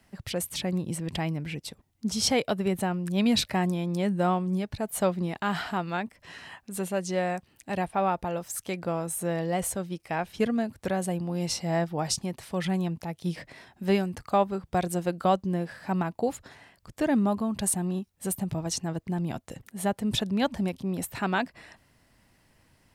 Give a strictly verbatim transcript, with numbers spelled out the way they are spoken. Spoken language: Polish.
przestrzeni i zwyczajnym życiu. Dzisiaj odwiedzam nie mieszkanie, nie dom, nie pracownię, a hamak. W zasadzie Rafała Palowskiego z Lesowika, firmy, która zajmuje się właśnie tworzeniem takich wyjątkowych, bardzo wygodnych hamaków, które mogą czasami zastępować nawet namioty. Za tym przedmiotem, jakim jest hamak,